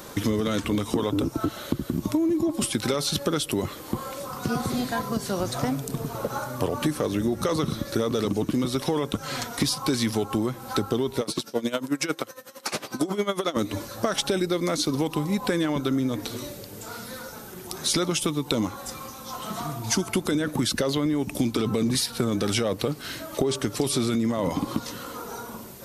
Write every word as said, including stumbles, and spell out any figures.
Бихме времето на хората. Пълни глупости, трябва да се спре с това. Вие как гласувахте? Против, аз ви го казах. Трябва да работиме за хората. Какви са тези вотове? Те първо трябва да се изпълнява бюджета. Губиме времето. Пак ще ли да внесат вотове и те няма да минат. Следващата тема. Чух тук някои изказвания от контрабандистите на държавата, кой с какво се занимава.